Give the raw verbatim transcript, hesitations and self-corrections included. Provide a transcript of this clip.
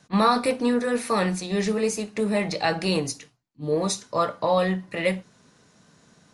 Market-neutral funds usually seek to hedge against most or all predictable